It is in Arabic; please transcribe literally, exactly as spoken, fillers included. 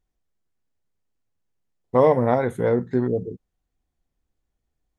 اه، ما انا عارف، هي بتبقى